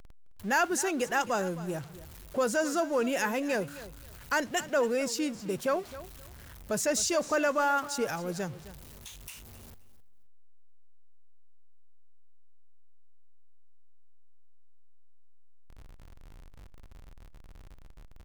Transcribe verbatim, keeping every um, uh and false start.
Na fi son gyaɗa ɓararriya, ko zazzabo ne a hanyar an ɗaɗɗaure shi da kyau, fasasshiyar kwalaba ce a wajen.